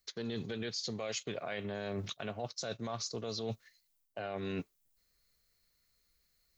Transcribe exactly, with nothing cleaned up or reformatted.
wenn du, wenn du jetzt zum Beispiel eine, eine Hochzeit machst oder so, ähm,